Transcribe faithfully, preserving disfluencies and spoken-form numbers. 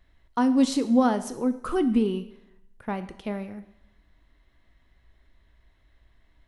"I wish it was, or could be," cried the carrier.